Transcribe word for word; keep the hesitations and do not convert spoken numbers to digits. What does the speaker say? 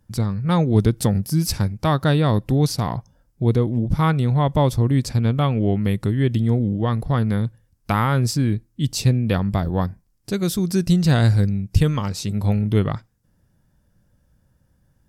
这样，那我的总资产大概要有多少，我的 百分之五 年化报酬率才能让我每个月领有五万块呢？答案是一千两百万。这个数字听起来很天马行空，对吧？